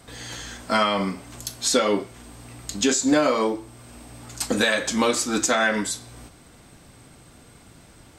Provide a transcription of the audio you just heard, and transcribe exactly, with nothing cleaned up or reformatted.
Um, so just know that most of the times